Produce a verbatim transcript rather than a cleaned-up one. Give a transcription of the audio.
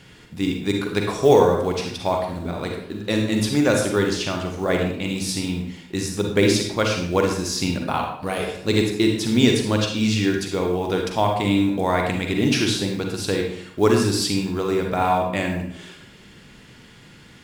the, the the core of what you're talking about. Like, and, and to me, that's the greatest challenge of writing any scene is the basic question: what is this scene about? Right. Like, it's it to me, it's much easier to go, well, they're talking, or I can make it interesting, but to say, what is this scene really about? And